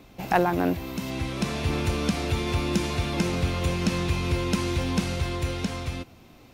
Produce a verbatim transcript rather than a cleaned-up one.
erlangen.